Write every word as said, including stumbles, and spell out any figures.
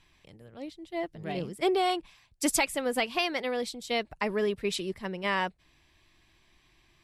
end of the relationship and right. knew it was ending. Just texted him and was like, hey, I'm in a relationship. I really appreciate you coming up.